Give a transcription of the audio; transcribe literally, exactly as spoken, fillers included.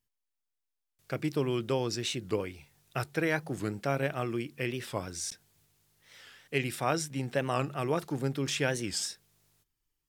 Capitolul douăzeci și doi. A treia cuvântare a lui Elifaz. Elifaz din Teman a luat cuvântul și a zis: